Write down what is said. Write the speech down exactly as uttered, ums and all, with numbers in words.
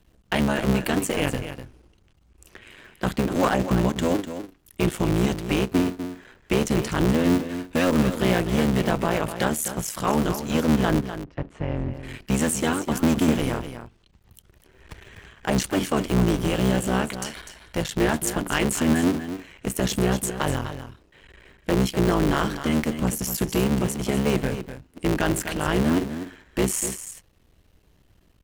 einmal um die ganze Erde. Nach dem uralten Motto, informiert beten, betend handeln, hören und reagieren wir dabei auf das, was Frauen aus ihrem Land erzählen. Dieses Jahr aus Nigeria. Ein Sprichwort in Nigeria sagt, der Schmerz von Einzelnen ist der Schmerz aller. Wenn ich genau nachdenke, passt es zu dem, was ich erlebe. Im ganz Kleinen bis